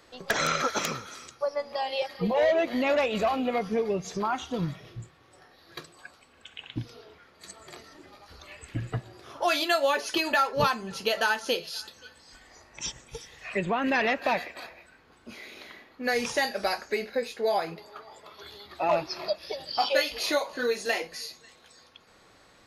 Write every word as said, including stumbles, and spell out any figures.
Morik, now that he's on Liverpool, will smash them. Oh, you know, I skilled out one to get that assist. Is one that left back? No, he's centre back, but he pushed wide. Uh, a fake shot through his legs.